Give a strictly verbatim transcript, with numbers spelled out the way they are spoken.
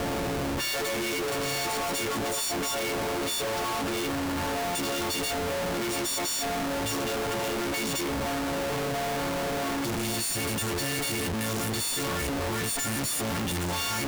Destroy, transform,